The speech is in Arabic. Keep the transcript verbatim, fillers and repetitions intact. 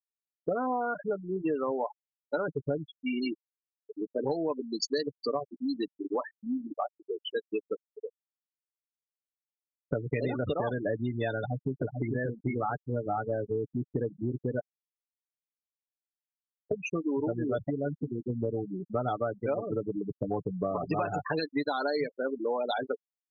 فاحنا بنيجي نروح، انا ما تفهمش في ايه. وكان هو بالنسبه لي اختراع جديد ان الواحد يجي بعد الجوازات يفضل كده. طب كان ايه الاختيار القديم؟ يعني انا حسيت الحاجات بتيجي معاك كده بعد كيس كده كبير كده. انشد ورومي يبقى في لانش وجبنه رومي، بلع بقى الجبنه اللي بالطماطم بقى. دي بقى حاجه جديده عليا، فاهم؟ اللي هو انا عايز